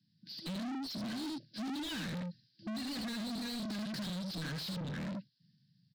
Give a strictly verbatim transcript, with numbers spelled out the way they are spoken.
Sounds right? We are. visit rebel girl dot com slash more.